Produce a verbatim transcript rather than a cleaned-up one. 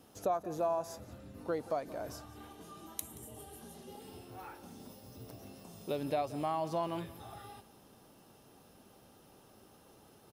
Stock is awesome. Great bike, guys. eleven thousand miles on them.